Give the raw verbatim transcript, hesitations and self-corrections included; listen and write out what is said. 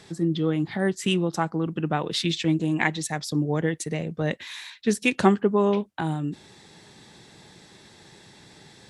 enjoying her tea. We'll talk a little bit about what she's drinking. I just have some water today, but just get comfortable. Um,